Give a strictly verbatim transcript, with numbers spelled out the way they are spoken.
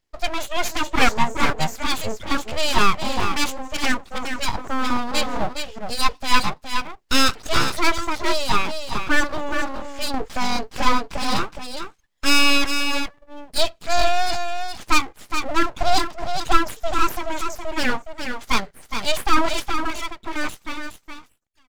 últimas duas temporadas antes mesmo para criar o mesmo final com o livro e a Terra, quem referia quando o fim que ela cria e que, portanto, não queria que ela estivesse a mesmo final. Portanto, esta é uma coisa que nós